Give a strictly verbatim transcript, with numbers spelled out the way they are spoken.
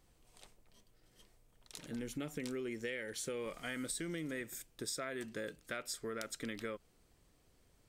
And there's nothing really there, so I'm assuming they've decided that that's where that's going to go.